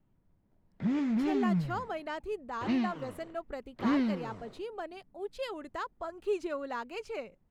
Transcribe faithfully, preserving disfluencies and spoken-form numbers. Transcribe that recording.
છેલ્લા છ મહિનાથી દારૂના વ્યસનનો પ્રતિકાર કર્યા પછી મને ઊંચે ઉડતા પંખી જેવું લાગે છે.